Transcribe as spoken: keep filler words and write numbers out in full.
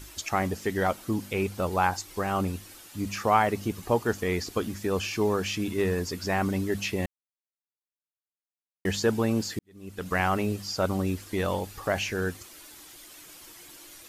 trying to figure out who ate the last brownie. You try to keep a poker face, but you feel sure she is examining your chin. Your siblings who didn't eat the brownie suddenly feel pressured.